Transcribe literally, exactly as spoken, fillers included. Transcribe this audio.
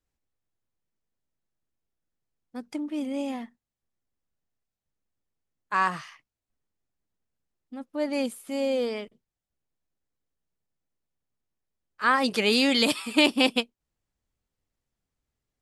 No tengo idea. Ah, no puede ser. Ah, increíble.